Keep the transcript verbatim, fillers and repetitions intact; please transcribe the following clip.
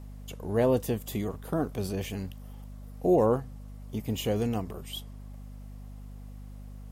relative to your current position, or you can show the numbers.